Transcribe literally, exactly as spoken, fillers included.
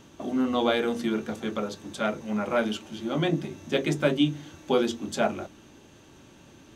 Uno no va a ir a un cibercafé para escuchar una radio exclusivamente, ya que está allí puede escucharla.